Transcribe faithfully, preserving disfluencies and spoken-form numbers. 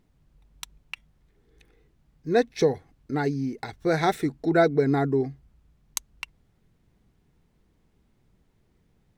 Netsɔ nayi aƒe hafi kuɖagbe naɖo.